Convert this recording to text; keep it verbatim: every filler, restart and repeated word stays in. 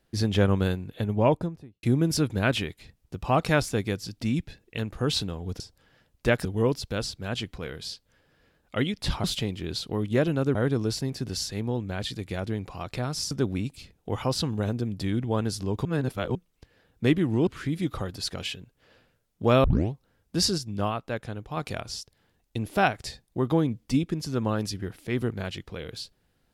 Ladies and gentlemen, and welcome to Humans of Magic, the podcast that gets deep and personal with deck the world's best Magic players. Are you tired of changes or yet another tired of listening to the same old Magic the Gathering podcasts of the week, or how some random dude won his local N F L? Maybe rule preview card discussion. Well, this is not that kind of podcast. In fact, we're going deep into the minds of your favorite Magic players.